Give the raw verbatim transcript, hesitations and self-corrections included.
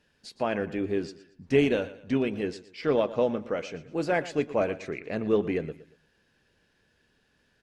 Spiner do his Data doing his Sherlock Holmes impression was actually quite a treat, and will be in the